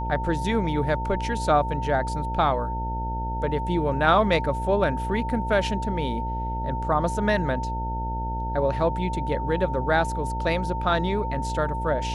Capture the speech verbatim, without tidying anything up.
I presume you have put yourself in Jackson's power, but if you will now make a full and free confession to me and promise amendment, I will help you to get rid of the rascal's claims upon you and start afresh.